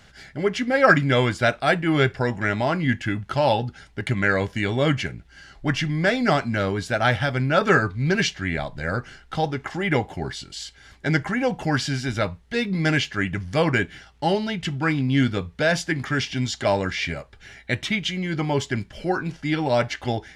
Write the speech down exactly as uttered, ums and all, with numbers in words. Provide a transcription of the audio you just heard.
And what you may already know is that I do a program on YouTube called The Camaro Theologian. What you may not know is that I have another ministry out there called the Credo Courses. And the Credo Courses is a big ministry devoted only to bringing you the best in Christian scholarship and teaching you the most important theological